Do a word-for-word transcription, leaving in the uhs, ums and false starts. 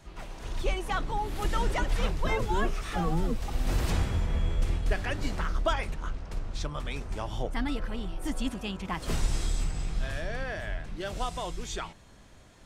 天下功夫都将尽归我手。得赶紧打败他。什么没有妖后？咱们也可以自己组建一支大军。哎，眼花爆竹小。